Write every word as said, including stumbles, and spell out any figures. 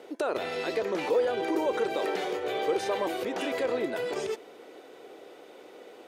Nusantara akan menggoyang Purwokerto bersama Fitri Karlina.